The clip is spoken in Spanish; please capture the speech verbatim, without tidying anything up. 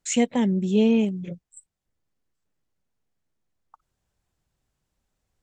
Rusia también.